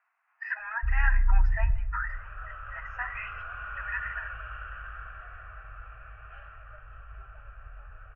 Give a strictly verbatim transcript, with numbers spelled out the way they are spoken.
Son notaire lui conseille d'épouser la seule fille de Bluffeur.